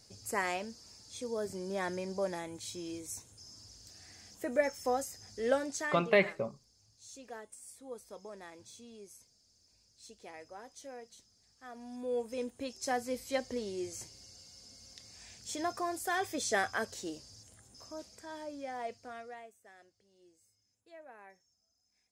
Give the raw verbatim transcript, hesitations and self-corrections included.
time she was in yamming bun and cheese. For breakfast, lunch and Contexto. dinner, she got sauce bun and cheese. She carry go to church and moving pictures if you please. She no count saltfish and ackee. Cut her pan rice and peas. Here are.